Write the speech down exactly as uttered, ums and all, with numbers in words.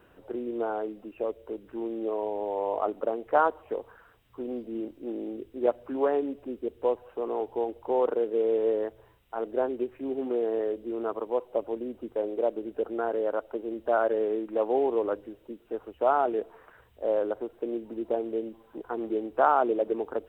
prima il diciotto giugno al Brancaccio, quindi mh, gli affluenti che possono concorrere al grande fiume di una proposta politica in grado di tornare a rappresentare il lavoro, la giustizia sociale, eh, la sostenibilità ambientale, la democrazia